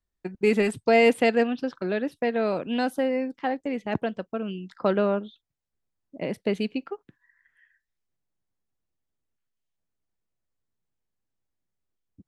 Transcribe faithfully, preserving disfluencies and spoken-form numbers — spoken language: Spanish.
Dices, puede ser de muchos colores, pero no se caracteriza de pronto por un color específico.